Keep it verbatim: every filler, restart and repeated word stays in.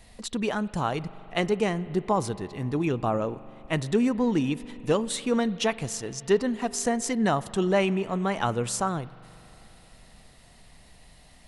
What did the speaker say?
It's to be untied and again deposited in the wheelbarrow. And do you believe those human jackasses didn't have sense enough to lay me on my other side?